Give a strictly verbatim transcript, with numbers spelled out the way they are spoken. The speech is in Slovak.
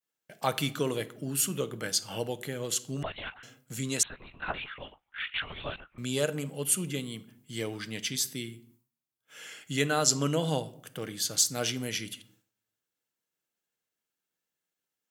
Akýkoľvek úsudok bez hlbokého skúmania, vynesený narýchlo, s čo len miernym odsúdením, je už nečistý. Je nás mnoho, ktorí sa snažíme žiť